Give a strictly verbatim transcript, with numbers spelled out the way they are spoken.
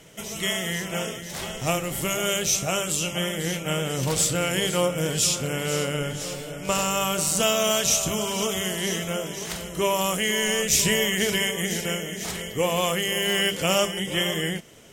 حرفش تزمین حسین و نشته مزش تو اینه گاهی شیرینه گاهی غمگین